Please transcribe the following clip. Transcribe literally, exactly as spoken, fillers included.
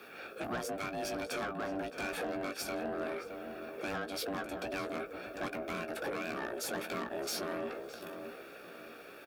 It wasn't that easy to tell one right there from the next anymore. They all just melted together, like a bag of crayons left out in the sun.